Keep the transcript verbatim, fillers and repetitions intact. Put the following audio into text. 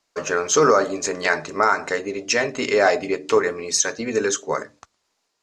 non solo agli insegnanti ma anche ai dirigenti e ai direttori amministrativi delle scuole.